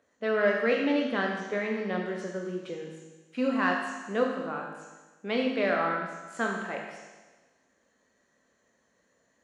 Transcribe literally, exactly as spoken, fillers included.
There were a great many guns bearing the numbers of the legions, few hats, no cravats, many bare arms, some pikes.